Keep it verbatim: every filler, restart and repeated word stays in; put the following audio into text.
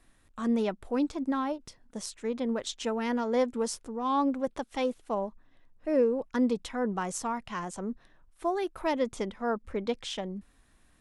On the appointed night, the street in which Joanna lived was thronged with the faithful, who, undeterred by sarcasm, fully credited her prediction.